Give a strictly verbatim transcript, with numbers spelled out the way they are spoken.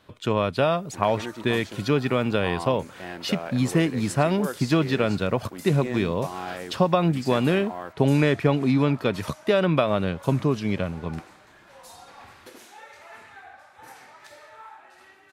적조하자 사오십 대 기저질환자에서 십이 세 이상 기저질환자로 확대하고요. 처방기관을 동네 병의원까지 확대하는 방안을 검토 중이라는 겁니다.